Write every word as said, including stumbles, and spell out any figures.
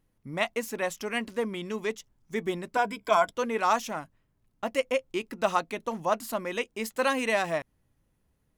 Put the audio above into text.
ਮੈਂ ਇਸ ਰੈਸਟੋਰੈਂਟ ਦੇ ਮੀਨੂ ਵਿੱਚ ਵਿਭਿੰਨਤਾ ਦੀ ਘਾਟ ਤੋਂ ਨਿਰਾਸ਼ ਹਾਂ ਅਤੇ ਇਹ ਇੱਕ ਦਹਾਕੇ ਤੋਂ ਵੱਧ ਸਮੇਂ ਲਈ ਇਸ ਤਰ੍ਹਾਂ ਹੀ ਰਿਹਾ ਹੈ।